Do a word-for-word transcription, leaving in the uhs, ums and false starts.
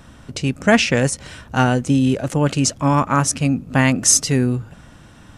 Pressures, uh, the authorities are asking banks to